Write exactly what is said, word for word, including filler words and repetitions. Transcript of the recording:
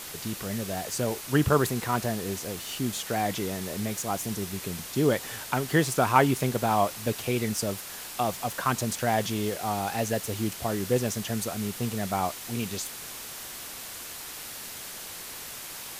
deeper into that. So repurposing content is a huge strategy, and it makes a lot of sense if you can do it. I'm curious as to how you think about the cadence of of, of content strategy, uh, as that's a huge part of your business in terms of, I mean, thinking about, we need just